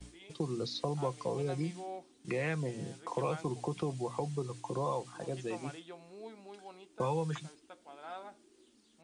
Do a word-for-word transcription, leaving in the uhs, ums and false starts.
الصلبة القوية دي جاية من قراءته الكتب وحب للقراءة وحاجات زي دي. فهو مش